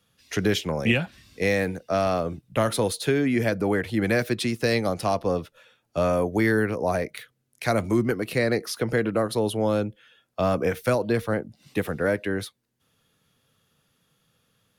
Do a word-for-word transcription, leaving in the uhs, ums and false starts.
traditionally. Yeah. In um, Dark Souls two, you had the weird human effigy thing on top of uh, weird, like, kind of movement mechanics compared to Dark Souls one. Um, it felt different, different directors.